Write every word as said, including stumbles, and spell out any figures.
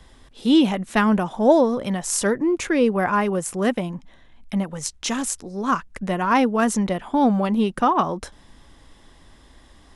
He had found a hole in a certain tree where I was living, and it was just luck that I wasn't at home when he called.